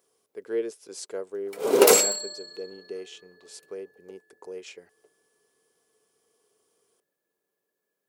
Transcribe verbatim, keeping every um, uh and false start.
The greatest discovery was the methods of denudation displayed beneath the glacier.